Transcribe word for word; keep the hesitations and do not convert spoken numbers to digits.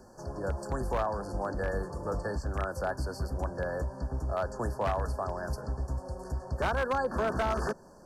you have twenty-four hours in one day, rotation, run its axis is one day, uh, twenty-four hours final answer. Got it right for a thousand.